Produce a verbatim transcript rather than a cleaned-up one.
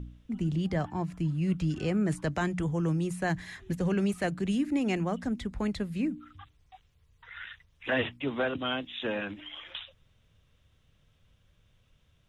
The leader of the U D M, Mister Bantu Holomisa. Mister Holomisa, good evening and welcome to Point of View. Thank you very much. Um,